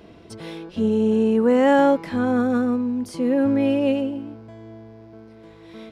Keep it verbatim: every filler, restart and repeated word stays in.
He will come to me.